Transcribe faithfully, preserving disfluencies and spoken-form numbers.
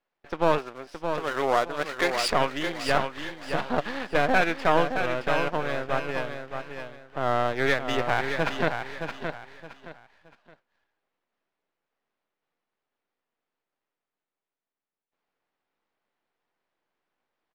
这不知道什么，这不知道这么弱啊，这么跟小兵一样，两下就敲死了，但是后面发现发现呃有点厉害，有点厉害。